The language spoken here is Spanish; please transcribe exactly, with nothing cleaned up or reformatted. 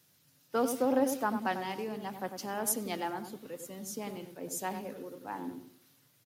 Dos torres campanario en la fachada señalaban su presencia en el paisaje urbano.